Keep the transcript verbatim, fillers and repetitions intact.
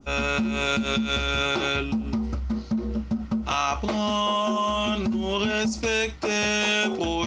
Apprends, nous respecter,